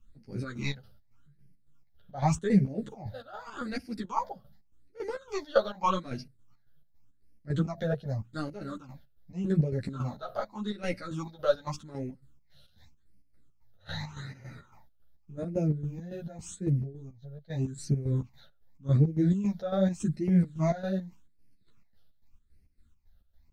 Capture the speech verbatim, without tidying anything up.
Pô, zagueiro. Barraça teu irmão, pô. É, não, não é futebol, pô. Meu irmão não vive jogando bola mais. Mas tu não dá pena aqui não? Não, dá não, dá não. Nem no banco aqui não. Não, dá pra quando ir lá em casa, o jogo do Brasil, nós tomar uma. Nada a ver da cebola, sabe o que é isso? Uma ruguinha, tá? Esse time vai...